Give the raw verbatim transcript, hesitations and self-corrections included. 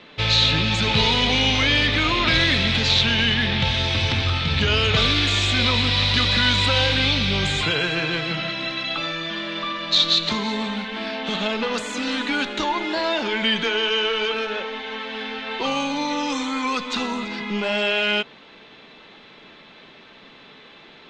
父と母のすぐ隣でおうおとな